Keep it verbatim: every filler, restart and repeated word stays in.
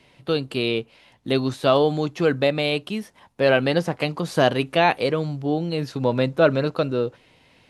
en que le gustaba mucho el B M X, pero al menos acá en Costa Rica era un boom en su momento, al menos cuando